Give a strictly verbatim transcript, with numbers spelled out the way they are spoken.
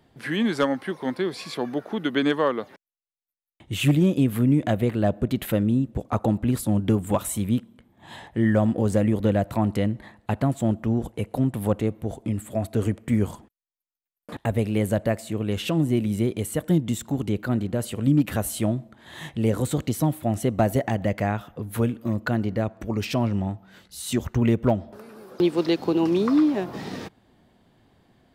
Puis nous avons pu compter aussi sur beaucoup de bénévoles. Julien est venu avec la petite famille pour accomplir son devoir civique. L'homme aux allures de la trentaine attend son tour et compte voter pour une France de rupture. Avec les attaques sur les Champs-Élysées et certains discours des candidats sur l'immigration, les ressortissants français basés à Dakar veulent un candidat pour le changement sur tous les plans. Au niveau de l'économie,